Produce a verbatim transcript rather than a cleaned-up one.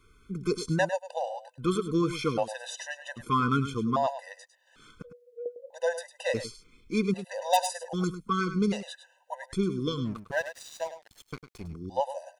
But Netpod doesn't go shop in a stringent financial market without a case, even if it lasted only five minutes, would be too long for any self-respecting lover.